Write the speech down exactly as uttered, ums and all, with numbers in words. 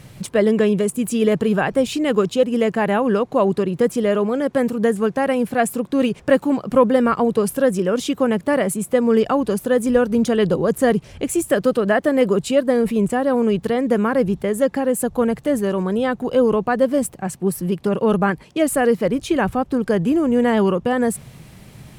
Pe lângă investițiile private și negocierile care au loc cu autoritățile române pentru dezvoltarea infrastructurii, precum problema autostrăzilor și conectarea sistemului autostrăzilor din cele două țări. Există totodată negocieri de înființare a unui tren de mare viteză care să conecteze România cu Europa de Vest, a spus Victor Orban. El s-a referit și la faptul că din Uniunea Europeană